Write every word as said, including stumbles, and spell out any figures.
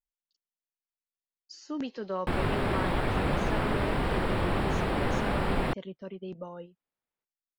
Subito dopo gli umani attraversarono la Tirrenia e si ingrassarono nei territori dei Boi.